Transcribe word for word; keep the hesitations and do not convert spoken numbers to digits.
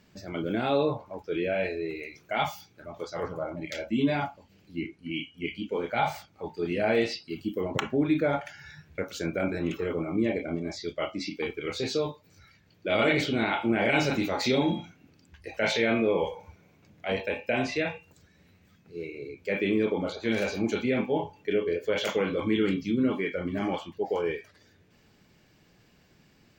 San Maldonado, autoridades de C A F, del Banco de Desarrollo para América Latina, y, y, y equipo de C A F, autoridades y equipo del Banco República, representantes del Ministerio de Economía, que también han sido partícipes de este proceso. La verdad que es una, una gran satisfacción estar llegando a esta instancia, eh, que ha tenido conversaciones de hace mucho tiempo. Creo que fue allá por el dos mil veintiuno que terminamos un poco de